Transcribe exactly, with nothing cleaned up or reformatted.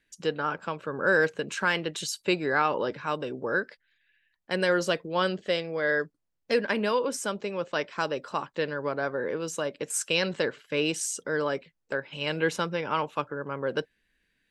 did not come from Earth, and trying to just figure out like how they work. And there was like one thing where, and I know it was something with like how they clocked in or whatever. It was like it scanned their face or like their hand or something. I don't fucking remember. The